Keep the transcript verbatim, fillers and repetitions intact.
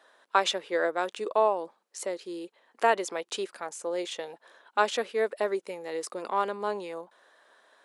"I shall hear about you all," said he. "That is my chief consolation. I shall hear of everything that is going on among you."